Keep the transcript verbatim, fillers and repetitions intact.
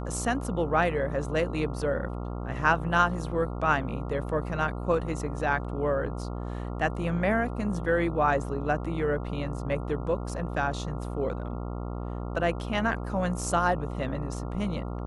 A sensible writer has lately observed, I have not his work by me, therefore cannot quote his exact words, that the Americans very wisely let the Europeans make their books and fashions for them. But I cannot coincide with him in this opinion.